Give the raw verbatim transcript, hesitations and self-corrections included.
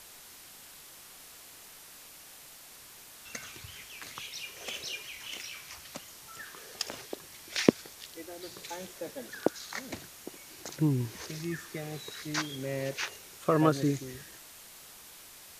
এটা হলো science faculty, হুম, physics, chemistry, math, pharmacy,